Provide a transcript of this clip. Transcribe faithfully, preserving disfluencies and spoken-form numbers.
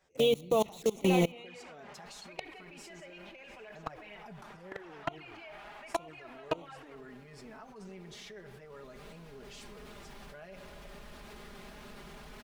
He spoke to me.